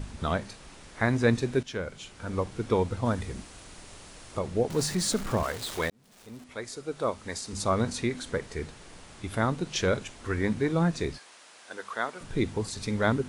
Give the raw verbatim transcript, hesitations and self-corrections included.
night, Hans entered the church and locked the door behind him. But what was his surprise when, in place of the darkness and silence he expected, he found the church brilliantly lighted, and a crowd of people sitting round a